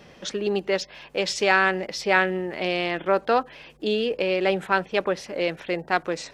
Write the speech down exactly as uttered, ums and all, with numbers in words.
los límites eh, se han, se han eh, roto y eh, la infancia pues eh, enfrenta pues